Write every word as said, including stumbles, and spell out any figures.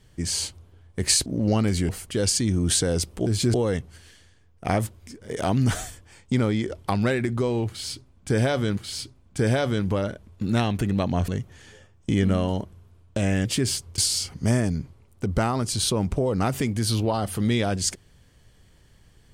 One is your Jesse, who says, boy, it's just, boy, I've, I'm, you know, I'm ready to go to heaven, to heaven, but now I'm thinking about my family, you know, and just, man, the balance is so important. I think this is why, for me, I just